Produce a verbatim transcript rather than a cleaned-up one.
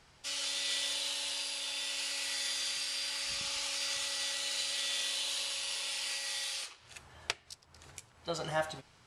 Doesn't have to be